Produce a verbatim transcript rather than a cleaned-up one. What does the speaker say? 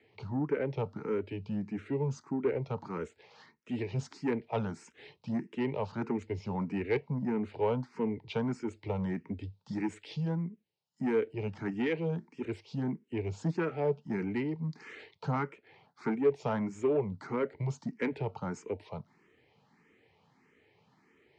Crew der Enter- die, die, die Führungscrew der Enterprise, die riskieren alles. Die gehen auf Rettungsmissionen, die retten ihren Freund vom Genesis-Planeten, die, die riskieren ihr, ihre Karriere, die riskieren ihre Sicherheit, ihr Leben. Kirk verliert seinen Sohn. Kirk muss die Enterprise opfern.